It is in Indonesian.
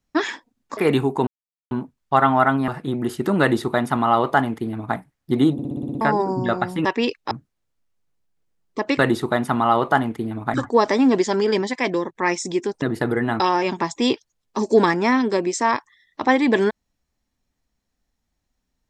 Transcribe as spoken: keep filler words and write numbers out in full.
Hah? Kayak dihukum orang-orang yang iblis itu nggak disukain sama lautan intinya makanya. Jadi kan udah pasti Oh, tapi tapi nggak disukain sama lautan intinya makanya kekuatannya nggak bisa milih. Maksudnya kayak door prize gitu. nggak bisa berenang. Eh, yang pasti hukumannya nggak bisa apa tadi berenang.